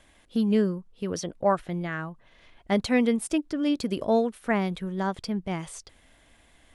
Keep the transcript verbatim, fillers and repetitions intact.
He knew he was an orphan now, and turned instinctively to the old friend who loved him best.